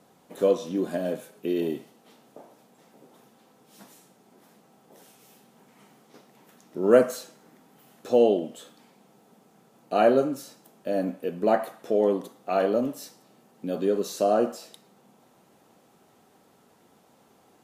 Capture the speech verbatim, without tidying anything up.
because you have a red-poled island and a black-poled island. Now the other side